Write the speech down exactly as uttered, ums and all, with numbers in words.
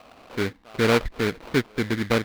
Teraz wszyscy byli bardzo